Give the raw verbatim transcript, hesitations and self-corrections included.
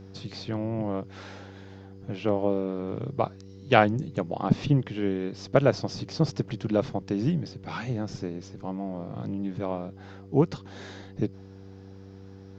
science-fiction, euh, genre, euh, bah, il y a, une- il y a, bon, un film que j'ai, c'est pas de la science-fiction, c'était plutôt de la fantasy, mais c'est pareil, hein, c'est c'est vraiment euh, un univers euh, autre. Et